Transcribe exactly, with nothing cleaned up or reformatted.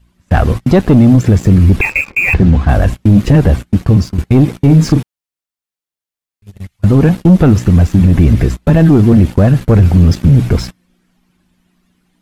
Ya tenemos las semillitas remojadas, hinchadas y con su gel en su licuadora junto a los demás ingredientes para luego licuar por algunos minutos.